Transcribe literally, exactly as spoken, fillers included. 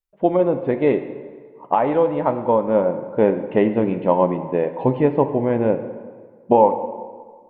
보면은 되게 아이러니한 거는 그 개인적인 경험인데 거기에서 보면은 뭐